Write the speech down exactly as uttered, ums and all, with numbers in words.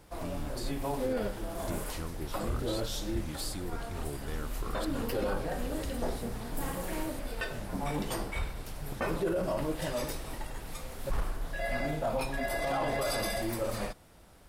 Deep jungle first. You seal the keyhole there first.